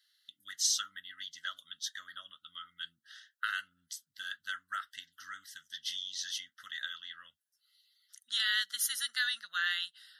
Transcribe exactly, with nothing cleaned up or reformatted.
with so many redevelopments going on at the moment and the, the rapid growth of the G's, as you put it earlier on. Yeah, this isn't going away.